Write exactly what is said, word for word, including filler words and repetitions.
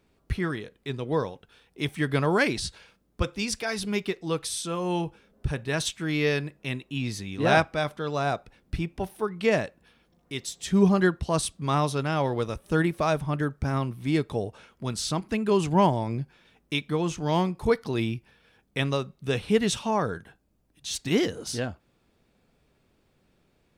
period, in the world if you're going to race. But these guys make it look so pedestrian and easy, yeah. lap after lap. People forget it's two hundred plus miles an hour with a thirty-five hundred pound vehicle. When something goes wrong, it goes wrong quickly, and the, the hit is hard. It just is. Yeah.